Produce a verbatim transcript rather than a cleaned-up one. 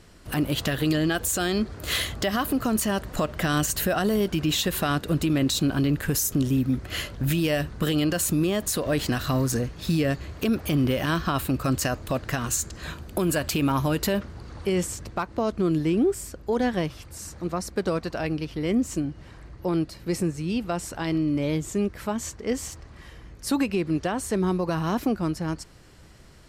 Ein echter Ringelnatz sein? Der Hafenkonzert-Podcast für alle, die die Schifffahrt und die Menschen an den Küsten lieben. Wir bringen das Meer zu euch nach Hause, hier im N D R Hafenkonzert-Podcast. Unser Thema heute: Ist Backbord nun links oder rechts? Und was bedeutet eigentlich Lenzen? Und wissen Sie, was ein Nelson-Quast ist? Zugegeben, das im Hamburger Hafenkonzert